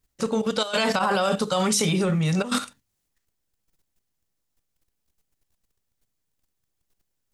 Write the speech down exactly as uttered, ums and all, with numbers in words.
Tu computadora, estás al lado de tu cama y seguís durmiendo.